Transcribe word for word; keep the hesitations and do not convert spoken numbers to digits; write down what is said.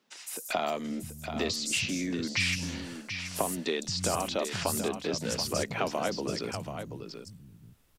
um, this huge funded, startup funded business. Like, how viable is it? How viable is it?